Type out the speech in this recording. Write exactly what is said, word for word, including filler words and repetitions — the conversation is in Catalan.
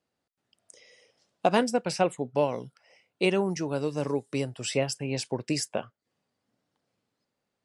Abans de passar al futbol, era un jugador de rugbi entusiasta i esportista.